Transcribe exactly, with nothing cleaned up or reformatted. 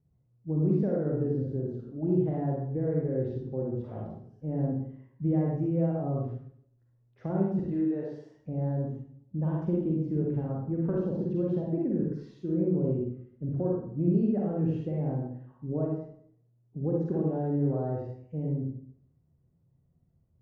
when we started our businesses, we had very, very supportive spouses. And the idea of trying to do this and not take into account your personal situation, I think, is extremely important. You need to understand what what's going on in your life and